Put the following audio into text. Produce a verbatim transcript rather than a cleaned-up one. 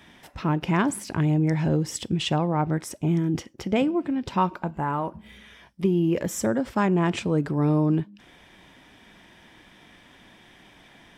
podcast. I am your host, Michelle Roberts, and today we're going to talk about the certified naturally grown